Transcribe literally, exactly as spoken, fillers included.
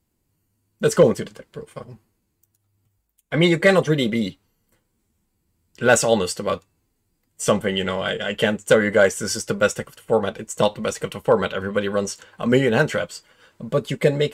Let's go into the tech profile. I mean, you cannot really be less honest about something, you know. I, I can't tell you guys this is the best deck of the format. It's not the best deck of the format. Everybody runs a million hand traps. But you can make